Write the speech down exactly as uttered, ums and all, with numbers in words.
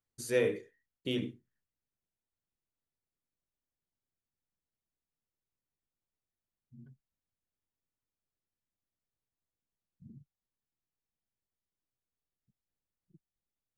ازاي؟ احكيلي.